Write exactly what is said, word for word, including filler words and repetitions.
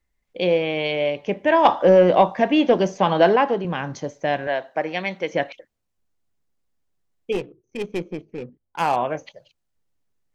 eh, che però eh, ho capito che sono dal lato di Manchester, praticamente si accede. Sì, sì, sì, sì, sì, a ovest.